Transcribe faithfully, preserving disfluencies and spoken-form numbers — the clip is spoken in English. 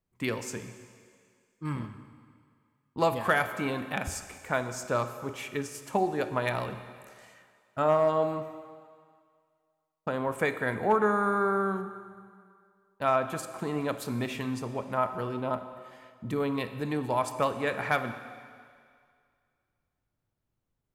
D L C. Mm. Lovecraftian-esque kind of stuff, which is totally up my alley. Um, playing more Fate Grand Order, uh, just cleaning up some missions and whatnot, really not doing it. The new Lost Belt yet. I haven't